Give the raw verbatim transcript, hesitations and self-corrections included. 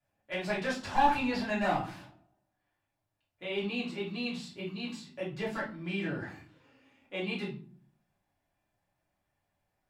And it's like just talking isn't enough. It needs, it needs, it needs a different meter. It needs to